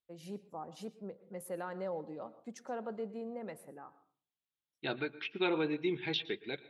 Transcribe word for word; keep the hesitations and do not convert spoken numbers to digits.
Jeep var. Jeep mesela ne oluyor? Küçük araba dediğin ne mesela? Ya, böyle küçük araba dediğim hatchback'ler.